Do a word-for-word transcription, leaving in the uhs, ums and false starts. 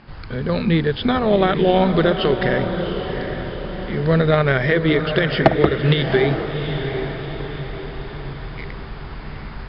I don't need it. It's not all that long, but that's okay. You run it on a heavy extension cord if need be.